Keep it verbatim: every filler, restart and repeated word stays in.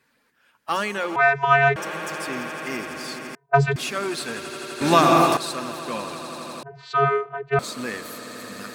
I know where my identity is, as a chosen, loved Son of God. And so I just live